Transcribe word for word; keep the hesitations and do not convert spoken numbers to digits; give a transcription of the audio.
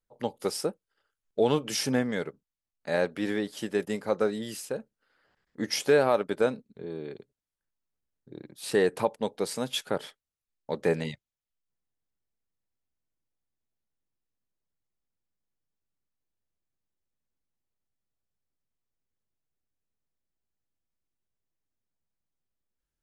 noktası. Onu düşünemiyorum. Eğer bir ve iki dediğin kadar iyiyse üçte harbiden e, e, şeye tap noktasına çıkar o deneyim.